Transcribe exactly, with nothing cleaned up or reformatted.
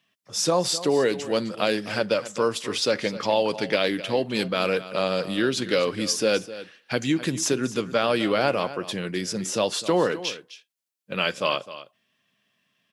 Self-storage, when I had that first or second call with the guy who told me about it uh, years ago, he said, have you considered the value-add opportunities in self-storage? And I thought,